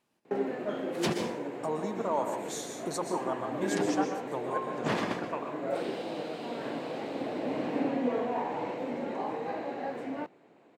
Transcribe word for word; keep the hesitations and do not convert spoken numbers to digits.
El LibreOffice és el programa més baixat del web en català.